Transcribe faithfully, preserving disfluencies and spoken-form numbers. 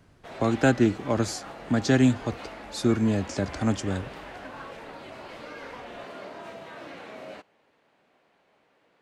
Багдадыг Орос Мажарын хот суурьны адилаар тонож байв.